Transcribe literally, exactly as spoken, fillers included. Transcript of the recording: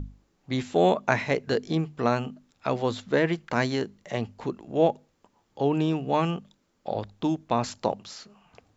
Before I had the implant, I was very tired and could walk only one or two bus stops.